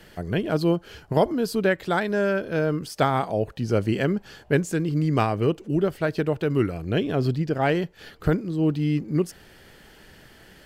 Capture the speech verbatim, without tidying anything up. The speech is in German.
Also Robben ist so der kleine ähm, Star auch dieser W M, wenn es denn nicht Niemeyer wird oder vielleicht ja doch der Müller. Ne? Also die drei könnten so die Nutzen